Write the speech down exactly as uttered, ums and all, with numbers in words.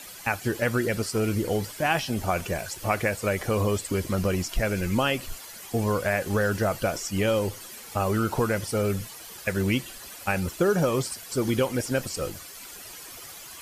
after every episode of the Old Fashioned Podcast, the podcast that I co-host with my buddies Kevin and Mike over at rare drop dot co. Uh, we record an episode every week. I'm the third host, so we don't miss an episode.